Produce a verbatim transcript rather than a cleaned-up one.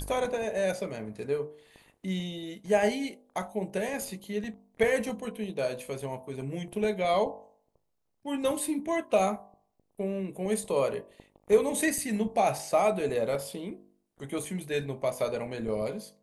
história é essa mesmo, entendeu? E, e aí acontece que ele perde a oportunidade de fazer uma coisa muito legal por não se importar com, com a história. Eu não sei se no passado ele era assim, porque os filmes dele no passado eram melhores.